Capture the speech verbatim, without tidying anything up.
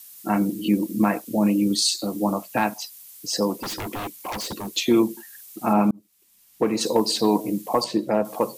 um, you might want to use uh, one of that. So this will be possible too. Um, what is also impossible, uh, po-